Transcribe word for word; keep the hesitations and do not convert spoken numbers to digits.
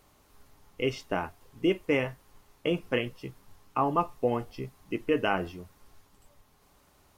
Está de pé em frente a uma ponte de pedágio.